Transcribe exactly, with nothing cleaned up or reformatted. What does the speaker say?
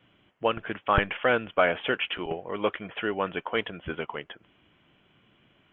One could find friends by a search tool or looking through one's acquaintance's acquaintance.